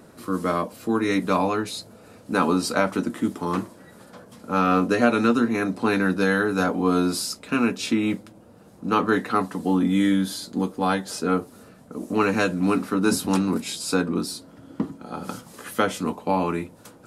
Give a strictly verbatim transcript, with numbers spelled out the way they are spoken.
for about forty-eight dollars. That was after the coupon. Uh, they had another hand planer there that was kind of cheap, not very comfortable to use, looked like, so I went ahead and went for this one, which said was uh, professional quality.